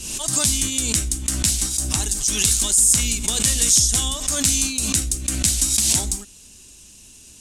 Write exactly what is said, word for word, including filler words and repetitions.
کنی هر جوری خواستی با دلش تا کنی